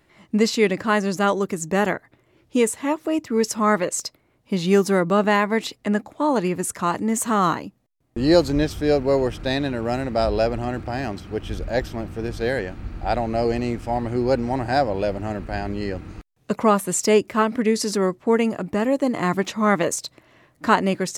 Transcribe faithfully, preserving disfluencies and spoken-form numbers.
This year, DeKeyser's outlook is better. He is halfway through his harvest. His yields are above average, and the quality of his cotton is high. The yields in this field where we're standing are running about eleven hundred pounds, which is excellent for this area. I don't know any farmer who wouldn't want to have an eleven hundred pound yield. Across the state, cotton producers are reporting a better-than-average harvest. Cotton acres